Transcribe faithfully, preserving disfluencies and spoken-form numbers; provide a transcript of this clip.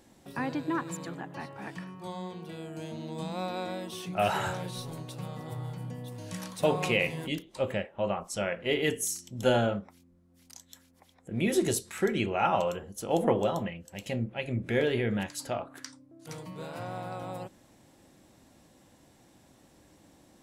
I did not steal that backpack. Uh, okay, you, okay, hold on, sorry. It, it's the the music is pretty loud. It's overwhelming. I can I can barely hear Max talk.